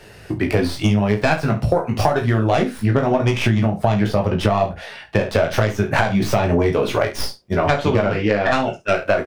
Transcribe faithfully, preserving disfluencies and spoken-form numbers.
Because, you know, if that's an important part of your life, you're going to want to make sure you don't find yourself at a job that uh, tries to have you sign away those rights. You know, absolutely, you gotta yeah. balance that, that